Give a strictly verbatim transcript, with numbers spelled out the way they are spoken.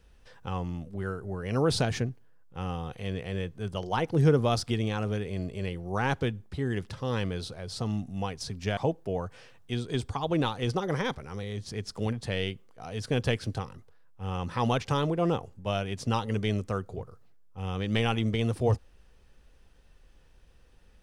Um, we're we're in a recession, uh, and and it, the likelihood of us getting out of it in, in a rapid period of time, as as some might suggest, hope for, is is probably not is not going to happen. I mean, it's it's going to take uh, it's going to take some time. Um, how much time, we don't know, but it's not going to be in the third quarter. Um, it may not even be in the fourth.